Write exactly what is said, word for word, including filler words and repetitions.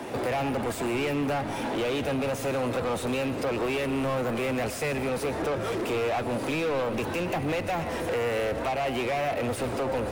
esperando por su vivienda, y ahí también hacer un reconocimiento al gobierno, también al Servio, ¿no es cierto?, que ha cumplido distintas metas eh, para llegar, ¿no es cierto?, con